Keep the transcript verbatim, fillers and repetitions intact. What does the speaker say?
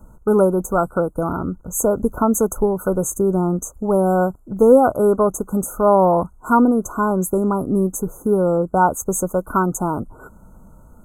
related to our curriculum. So it becomes a tool for the student where they are able to control how many times they might need to hear that specific content.